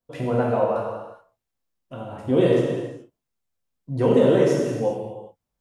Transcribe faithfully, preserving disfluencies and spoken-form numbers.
苹果蛋糕吧？呃，有点有点类似苹果